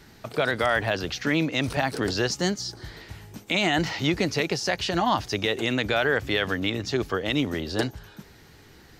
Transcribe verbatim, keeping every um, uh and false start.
Gutter guard has extreme impact resistance, and you can take a section off to get in the gutter if you ever needed to for any reason.